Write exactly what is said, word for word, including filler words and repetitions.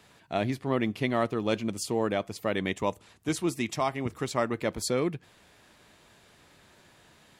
Uh, he's promoting King Arthur, Legend of the Sword, out this Friday, May twelfth. This was the Talking with Chris Hardwick episode.